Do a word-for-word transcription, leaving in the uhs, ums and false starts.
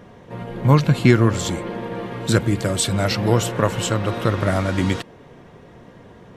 Možda hirurzi, zapitao se naš gost, profesor doktor Brana Dimitrijević.